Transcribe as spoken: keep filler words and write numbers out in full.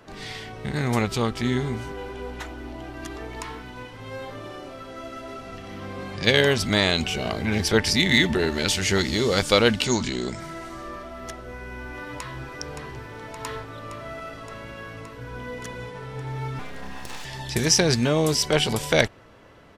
I want to talk to you. There's Manchong. Didn't expect to see you, Brandmaster. Show you. I thought I'd killed you. See, this has no special effect.